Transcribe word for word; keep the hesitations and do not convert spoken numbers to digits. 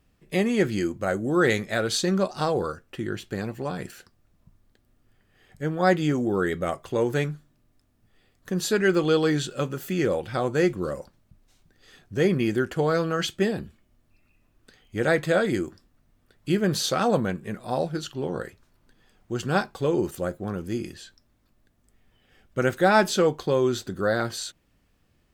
any of you by worrying add a single hour to your span of life. And why do you worry about clothing? Consider the lilies of the field, how they grow. They neither toil nor spin. Yet I tell you, even Solomon in all his glory was not clothed like one of these. But if God so clothes the grass,